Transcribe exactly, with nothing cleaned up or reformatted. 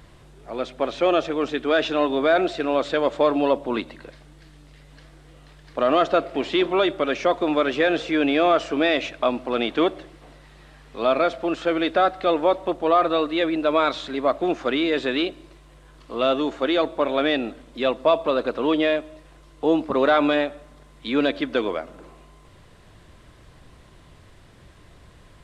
a les persones que constitueixen el govern, sinó a la seva fórmula política. Però no ha estat possible i per això Convergència i Unió assumeix en plenitud la responsabilitat que el vot popular del dia vint de març li va conferir, és a dir, la d'oferir al Parlament i al poble de Catalunya un programa i un equip de govern.